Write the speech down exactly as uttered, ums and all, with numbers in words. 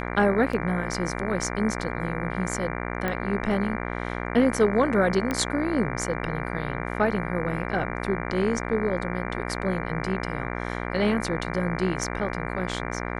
I recognized his voice instantly when he said, "That you, Penny?" "And it's a wonder I didn't scream," said Penny Crane, fighting her way up through dazed bewilderment to explain in detail, in answer to Dundee's pelting questions.